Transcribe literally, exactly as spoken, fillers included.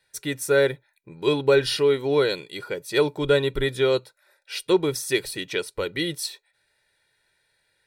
царь был большой воин и хотел, куда ни придет, чтобы всех сейчас побить